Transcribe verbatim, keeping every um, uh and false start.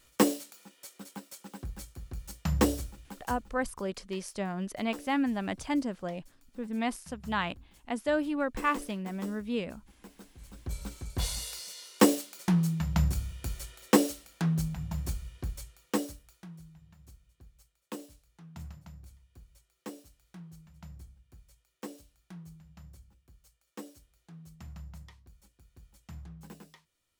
Up briskly to these stones and examined them attentively through the mists of night, as though he were passing them in review.